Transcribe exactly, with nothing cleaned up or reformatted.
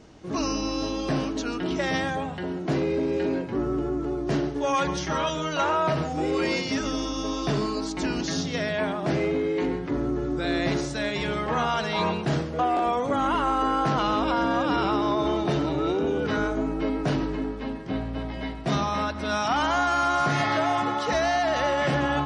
Who took care for true love we used to share? They say you're running around, but I